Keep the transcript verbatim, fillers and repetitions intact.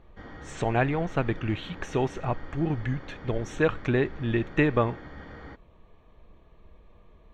Son alliance avec les Hyksos a pour but d'encercler les Thébains.